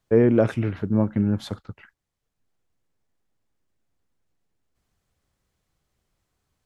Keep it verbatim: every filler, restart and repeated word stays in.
ايه الاكل اللي في دماغك اللي نفسك تاكله؟